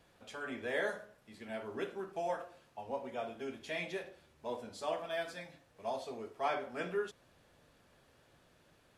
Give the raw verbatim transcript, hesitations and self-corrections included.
Attorney there, he's going to have a written report on what we got to do to change it, both in seller financing, but also with private lenders.